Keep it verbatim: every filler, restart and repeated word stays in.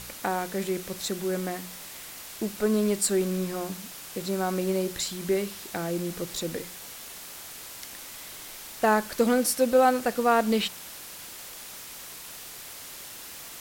a každý potřebujeme úplně něco jiného. Každý máme jiný příběh a jiný potřeby. Tak tohle to byla taková dnešní